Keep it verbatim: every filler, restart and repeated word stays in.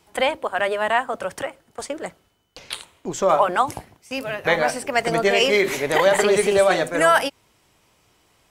tres, pues ahora llevarás otros tres. ¿Es posible? Usoa. ¿O no? Sí, pero además es que me tengo me que ir. que ir. Que te voy a permitir sí, sí, que te vayas, pero... No, y